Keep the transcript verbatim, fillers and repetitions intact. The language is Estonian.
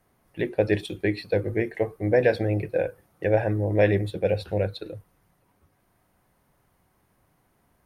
Plikatirtsud võiksid aga kõik rohkem väljas mängida ja vähem oma välimuse pärast muretseda.